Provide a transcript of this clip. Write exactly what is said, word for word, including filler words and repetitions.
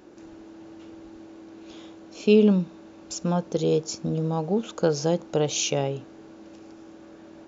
фильм смотреть не могу сказать прощай